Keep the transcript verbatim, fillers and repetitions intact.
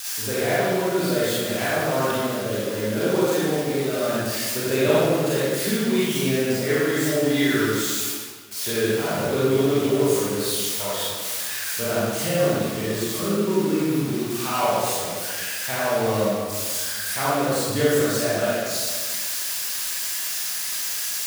They have an organization, they have an argument, they, they know what they want to get done, but they don't want to take two weekends every four years to, I don't know, go to the door for this person. But I'm telling you, it's unbelievably powerful how, uh, how much difference that makes.